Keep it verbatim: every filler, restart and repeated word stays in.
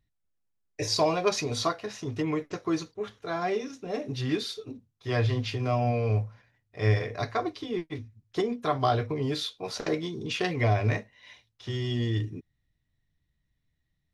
É só um negocinho. Só que assim, tem muita coisa por trás, né, disso, que a gente não. É, acaba que quem trabalha com isso consegue enxergar, né? Que